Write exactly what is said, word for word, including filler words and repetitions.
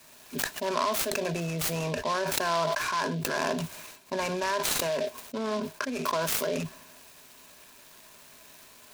I'm also going to be using Aurifel cotton thread, and I matched it mm, pretty closely.